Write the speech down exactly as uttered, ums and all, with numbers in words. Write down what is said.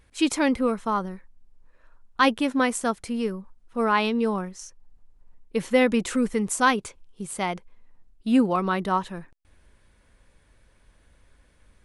She turned to her father. I give myself to you, for I am yours. If there be truth in sight, he said, you are my daughter.